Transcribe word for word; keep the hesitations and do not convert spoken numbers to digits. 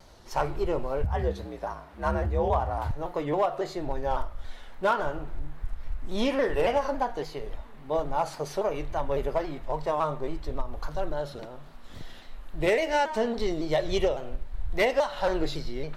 자기 이름을 알려줍니다. 나는 여호와라. 그러니까 여호와 뜻이 뭐냐? 나는 일을 내가 한다 뜻이에요. 뭐 나 스스로 있다 뭐 여러 가지 복잡한 거 있지만 뭐 간단히 말해서 내가 던진 일은 내가 하는 것이지